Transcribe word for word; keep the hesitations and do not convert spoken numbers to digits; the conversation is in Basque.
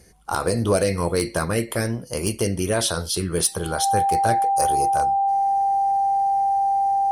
Abenduaren hogeita hamaikan egiten dira San Silvestre lasterketak herrietan.